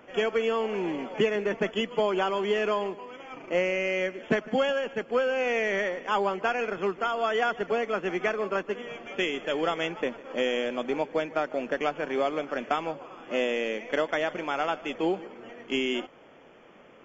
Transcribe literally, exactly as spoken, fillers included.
¿Qué opinión tienen de este equipo? Ya lo vieron. Eh, ¿Se puede se puede aguantar el resultado allá? ¿Se puede clasificar contra este equipo? Sí, seguramente. Eh, nos dimos cuenta con qué clase de rival lo enfrentamos. Eh, creo que allá primará la actitud y